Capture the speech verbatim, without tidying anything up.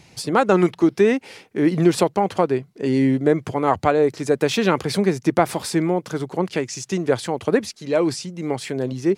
cinéma. D'un autre côté, euh, ils ne le sortent pas en trois D. Et même pour en avoir parlé avec les attachés, j'ai l'impression qu'elles n'étaient pas forcément très au courant qu'il existait une version en trois D, puisqu'il a aussi dimensionnalisé